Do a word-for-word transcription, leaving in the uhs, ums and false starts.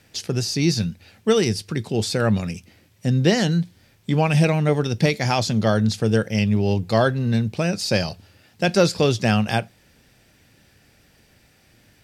for the season. Really, it's a pretty cool ceremony. And then you want to head on over to the Peka House and Gardens for their annual garden and plant sale. That does close down at